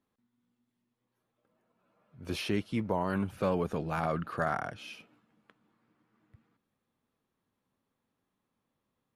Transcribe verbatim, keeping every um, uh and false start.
The shaky barn fell with a loud crash.